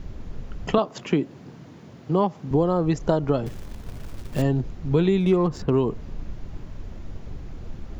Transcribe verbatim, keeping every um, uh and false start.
Clarke Street, North Buona Vista Drive, and Belilios Road.